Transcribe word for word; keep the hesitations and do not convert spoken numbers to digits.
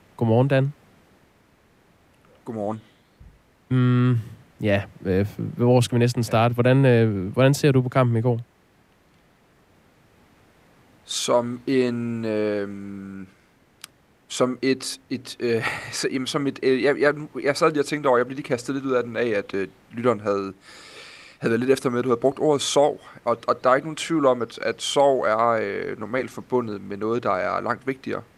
Godmorgen, Dan. Godmorgen. Mm, ja, øh, hvor skal vi næsten starte? Hvordan, øh, hvordan ser du på kampen i går? Som en... Øh, som et... et øh, så, jamen, som et øh, jeg, jeg, jeg sad lige og tænkte over, jeg blev lige kastet lidt ud af den af, at øh, lytteren havde... havde været lidt efter med, at du havde brugt ordet sorg, og, og der er ikke nogen tvivl om, at, at sorg er øh, normalt forbundet med noget, der er langt vigtigere.